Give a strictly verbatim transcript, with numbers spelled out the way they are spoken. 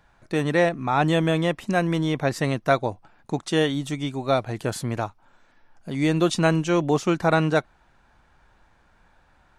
된 이래 만여 명의 피난민이 발생했다고 국제이주기구가 밝혔습니다. 유엔도 지난주 모술 탈환작